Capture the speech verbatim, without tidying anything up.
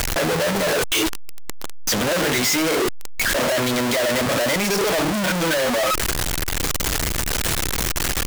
Sebenarnya sebenarnya prediksi pertandingan jalannya pertandingan itu tuh benar-benar ya Bang.